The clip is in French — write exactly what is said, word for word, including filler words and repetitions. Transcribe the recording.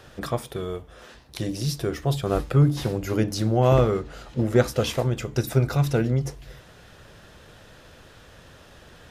Minecraft euh, qui existe, je pense qu'il y en a peu qui ont duré dix mois, euh, ouvert stage fermé, tu vois, peut-être Funcraft à la limite.